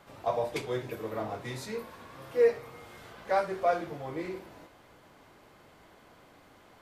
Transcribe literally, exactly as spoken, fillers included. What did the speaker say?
από αυτό που έχετε προγραμματίσει και κάντε πάλι υπομονή.